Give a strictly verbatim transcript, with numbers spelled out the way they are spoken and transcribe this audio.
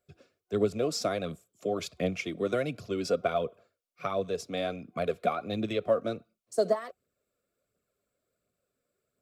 There was no sign of forced entry. Were there any clues about how this man might have gotten into the apartment? So that